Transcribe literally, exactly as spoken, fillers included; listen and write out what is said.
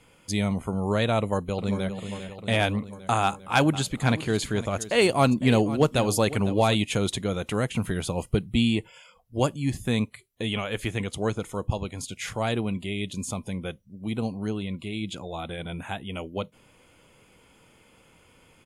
museum from right out of our building there, and uh, I would just be kind of curious for your thoughts, A, on you know what that was like and why you chose to go that direction for yourself, but B, what you think, you know, if you think it's worth it for Republicans to try to engage in something that we don't really engage a lot in, and ha- you know what